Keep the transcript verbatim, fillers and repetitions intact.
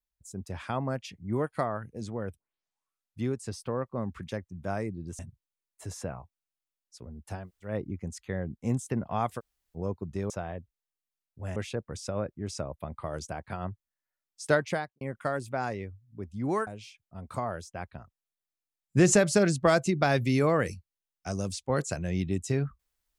into how much your car is worth, view its historical and projected value to decide to sell. So when the time is right, you can secure an instant offer from a local dealer side when dealership or sell it yourself on cars dot com. Start tracking your car's value with your garage on cars dot com. This episode is brought to you by Vuori. I love sports. I know you do too.